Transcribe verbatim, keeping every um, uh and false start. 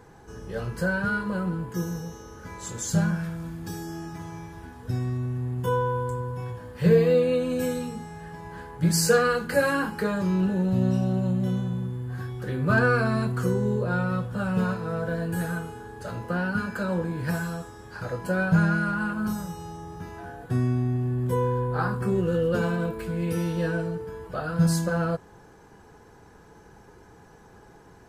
yang tak mampu susah. Hei, bisakah kamu terima aku apa adanya tanpa kau lihat harta? Aku lelaki yang pas-pas.